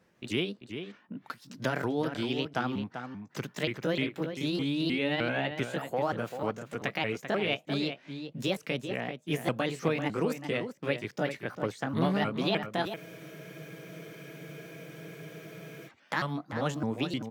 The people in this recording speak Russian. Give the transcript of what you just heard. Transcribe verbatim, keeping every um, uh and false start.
идей, идей, дороги, дороги или там, там траектории пути э, пешеходов. Вот, вот такая история. И, и дескать, из-за большой нагрузки в этих точках, потому что много объектов, там можно увидеть